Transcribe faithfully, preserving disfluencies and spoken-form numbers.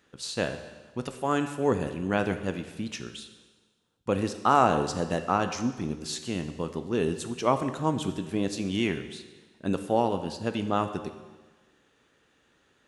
set, with a fine forehead and rather heavy features. But his eyes had that odd drooping of the skin above the lids which often comes with advancing years, and the fall of his heavy mouth at the